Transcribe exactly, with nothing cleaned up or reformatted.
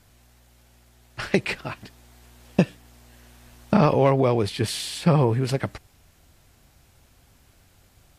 My God. uh, Orwell was just so, he was like a